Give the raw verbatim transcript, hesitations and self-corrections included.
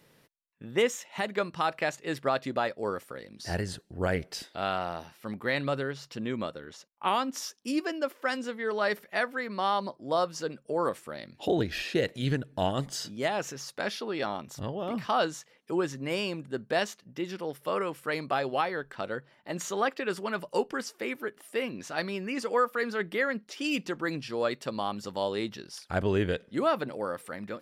This HeadGum podcast is brought to you by Aura Frames. That is right. Uh, from grandmothers to new mothers, aunts, even the friends of your life, every mom loves an Aura Frame. Holy shit, even aunts? Yes, especially aunts. Oh, wow. Because it was named the best digital photo frame by Wirecutter and selected as one of Oprah's favorite things. I mean, these Aura Frames are guaranteed to bring joy to moms of all ages. I believe it. You have an Aura Frame, don't